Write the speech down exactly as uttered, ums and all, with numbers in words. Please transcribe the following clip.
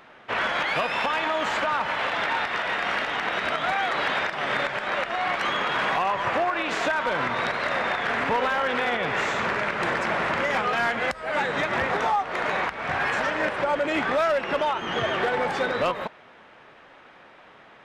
The final stop. A forty-seven for Larry Nance. Yeah, Larry. Dominique, Larry, come on. You gotta go center. The